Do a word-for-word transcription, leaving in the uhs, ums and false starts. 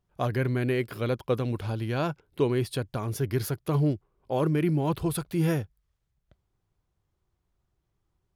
اگر میں نے ایک غلط قدم اٹھا لیا تو میں اس چٹان سے گر سکتا ہوں اور میری موت ہو سکتی ہے۔